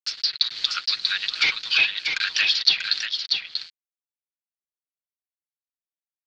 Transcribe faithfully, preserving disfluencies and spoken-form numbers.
Dans la bonne vallée de Champorcher, je l'attache d'étude, l'attache d'étude.